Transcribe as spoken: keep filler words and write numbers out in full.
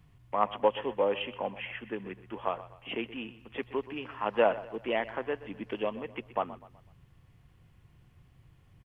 পাঁচ বছর বয়সী কম শিশুদের মৃত্যু হার সেইটি হচ্ছে প্রতি হাজার প্রতি এক হাজার জীবিত জন্মে তিপ্পান্ন।